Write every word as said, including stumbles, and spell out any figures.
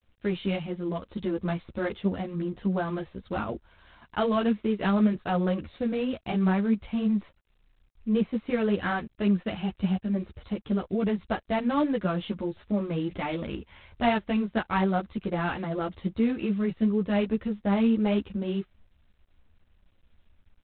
fresh air has a lot to do with my spiritual and mental wellness as well. A lot of these elements are linked for me, and my routines necessarily aren't things that have to happen in particular orders, but they're non-negotiables for me daily. They are things that I love to get out and I love to do every single day because they make me